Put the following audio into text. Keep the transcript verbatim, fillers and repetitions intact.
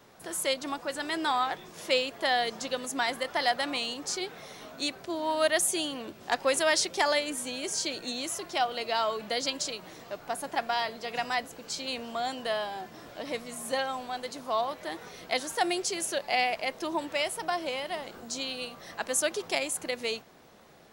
Ser de uma coisa menor, feita, digamos, mais detalhadamente, e por, assim, a coisa eu acho que ela existe, e isso que é o legal da gente passar trabalho, diagramar, discutir, manda revisão, manda de volta, é justamente isso, é, é tu romper essa barreira de a pessoa que quer escrever